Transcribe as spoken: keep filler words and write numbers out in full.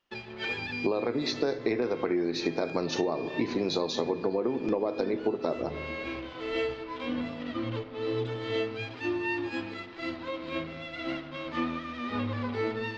La revista era de periodicitat mensual i fins al segon número no va tenir portada.